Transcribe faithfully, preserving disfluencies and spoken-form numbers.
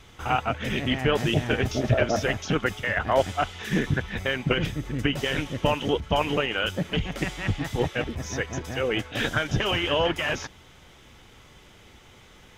Uh, he felt the urge to have sex with a cow and began fondle, fondling it before having sex until he, until he orgasmed.